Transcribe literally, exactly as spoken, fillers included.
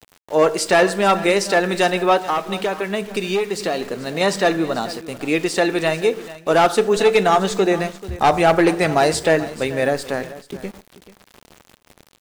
और स्टाइल्स में आप गए, स्टाइल में जाने के बाद आपने क्या करना है, क्रिएट स्टाइल करना है। नया स्टाइल भी बना सकते हैं। क्रिएट स्टाइल पे जाएंगे और आपसे पूछ रहे कि नाम इसको दे दें। आप यहाँ पर लिखते हैं माई स्टाइल, भाई मेरा स्टाइल, ठीक है।